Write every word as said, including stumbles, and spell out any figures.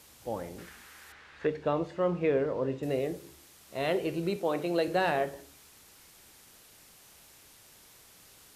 point. So it comes from here, originate, and it will be pointing like that.